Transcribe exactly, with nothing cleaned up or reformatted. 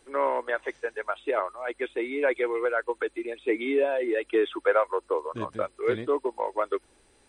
no me afecten demasiado, ¿no? Hay que seguir, hay que volver a competir enseguida y hay que superarlo todo, ¿no? Tanto esto como cuando